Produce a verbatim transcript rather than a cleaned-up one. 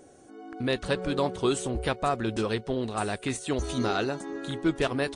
Mais très peu d'entre eux sont capables de répondre à la question finale, qui peut permettre